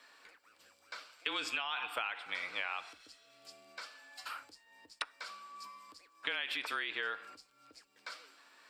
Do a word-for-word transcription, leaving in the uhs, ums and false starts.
It was not, in fact, me, yeah. Good night, G three here.